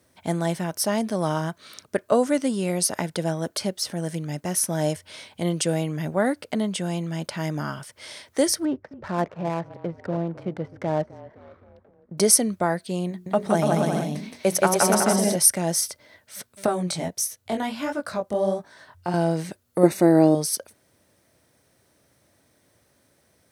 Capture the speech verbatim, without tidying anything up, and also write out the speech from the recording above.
and life outside the law, but over the years, I've developed tips for living my best life and enjoying my work and enjoying my time off. This week's podcast is going to discuss disembarking a plane. A plane. It's, it's also, also going to discuss f- phone tips, and I have a couple of referrals